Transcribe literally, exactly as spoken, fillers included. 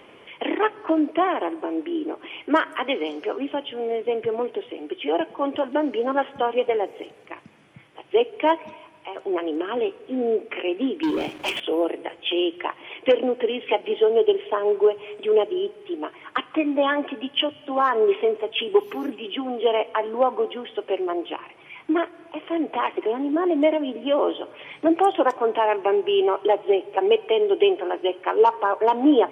raccontare al bambino. Ma ad esempio, vi faccio un esempio molto semplice, io racconto al bambino la storia della zecca. La zecca è un animale incredibile, è sorda, cieca, per nutrirsi ha bisogno del sangue di una vittima, attende anche diciotto anni senza cibo pur di giungere al luogo giusto per mangiare. Ma è fantastico, è un animale meraviglioso. Non posso raccontare al bambino la zecca mettendo dentro la zecca la, pa- la mia